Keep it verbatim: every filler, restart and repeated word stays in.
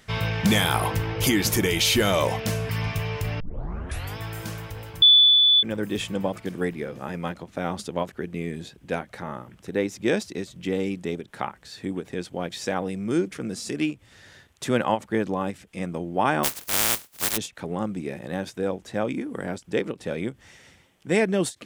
Now, here's today's show. Another edition of Off the Grid Radio. I'm Michael Faust of off the grid news dot com. Today's guest is J. David Cox, who with his wife Sally moved from the city to an off-grid life in the wild British Columbia. And as they'll tell you, or as David will tell you, they had no